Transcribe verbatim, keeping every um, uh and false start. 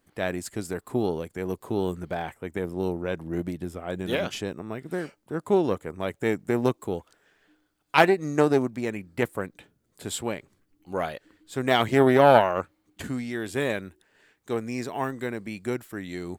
daddies because they're cool. Like they look cool in the back. Like they have a little red ruby design in yeah. them and shit. And I'm like, they're they're cool looking. Like they they look cool. I didn't know they would be any different to swing. Right. So now here we are, two years in, going, these aren't going to be good for you